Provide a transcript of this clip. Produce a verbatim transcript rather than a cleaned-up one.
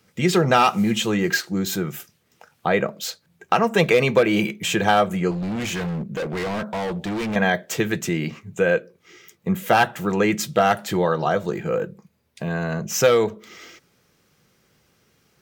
These are not mutually exclusive items. I don't think anybody should have the illusion that we aren't all doing an activity that in fact relates back to our livelihood. And so